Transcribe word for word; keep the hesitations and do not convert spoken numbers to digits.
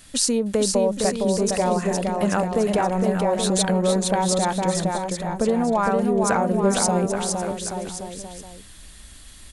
Perceived they both that he was Galahad, and up they gat on their horses and rode fast after him, but in a while he was out of their sight.